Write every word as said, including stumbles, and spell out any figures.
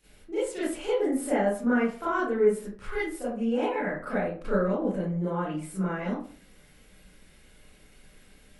"Mistress Hibbins says my father is the Prince of the Air," cried Pearl with a naughty smile.